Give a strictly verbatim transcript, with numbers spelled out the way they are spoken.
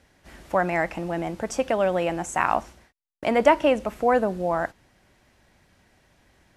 for American women, particularly in the South. In the decades before the war,